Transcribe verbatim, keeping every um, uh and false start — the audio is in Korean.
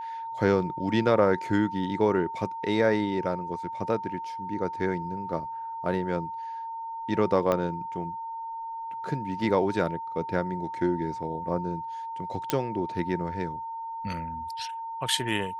과연 우리나라 교육이 이거를 에이아이라는 것을 받아들일 준비가 되어 있는가? 아니면 이러다가는 좀 큰 위기가 오지 않을까 대한민국 교육에서라는 좀 걱정도 되기는 해요. 음, 확실히